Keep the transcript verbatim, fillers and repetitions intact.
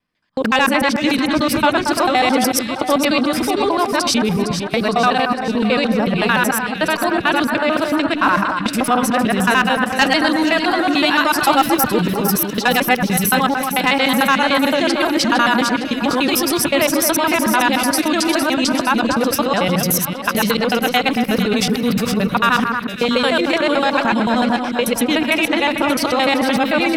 Mas é difícil dos próprios colégios, porque o fundo normativo, a escola do meio de alianças, das comunidades do meio familiar, de forma organizada, trazendo o meio ambiente aos escolas públicos, já de petição, é realizada em universidades, e isso os preços são realizados nos fundos de cada um dos colégios. A diretora técnica do Instituto Fundamental, ele é a Carmona, ele explica que ele é para os colégios de